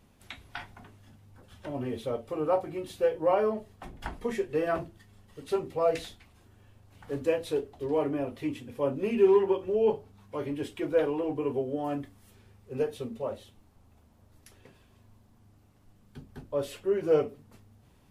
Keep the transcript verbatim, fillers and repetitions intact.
on here. So put it up against that rail, push it down, it's in place, and that's it, the right amount of tension. If I need a little bit more, I can just give that a little bit of a wind, and that's in place. I screw the